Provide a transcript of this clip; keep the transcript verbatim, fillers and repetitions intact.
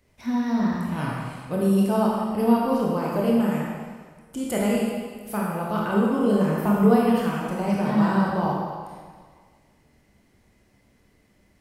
ค่ะค่ะวันนี้ก็เรียกว่าผู้สูงวัยก็ได้มาที่จะได้ฟังแล้วก็เอาลูกๆหลานฟังด้วยนะคะจะได้แบบว่าบอก